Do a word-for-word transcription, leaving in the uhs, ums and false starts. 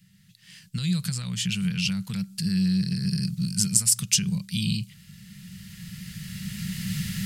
No i okazało się, że wiesz, że akurat yy, zaskoczyło i